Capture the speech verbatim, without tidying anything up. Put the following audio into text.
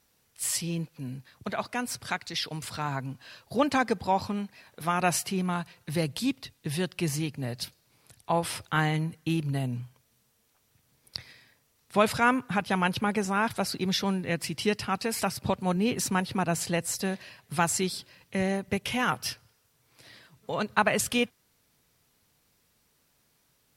Zehnten und auch ganz praktisch umfragen. Runtergebrochen war das Thema, wer gibt, wird gesegnet, auf allen Ebenen. Wolfram hat ja manchmal gesagt, was du eben schon äh, zitiert hattest, das Portemonnaie ist manchmal das Letzte, was sich äh, bekehrt. Und, aber es geht